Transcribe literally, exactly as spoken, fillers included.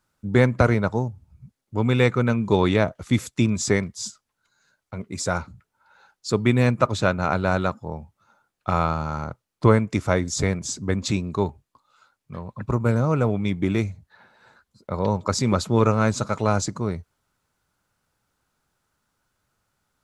benta rin ako. Bumili ko ng Goya, fifteen cents ang isa. So, binenta ko siya, naalala ko, uh, twenty-five cents, benching ko. No? Ang problema, wala bumibili. Ako, kasi mas mura nga sa kaklase ko eh.